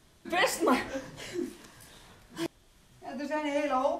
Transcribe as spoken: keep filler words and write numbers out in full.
Best maar. Ja, er zijn een hele hoop.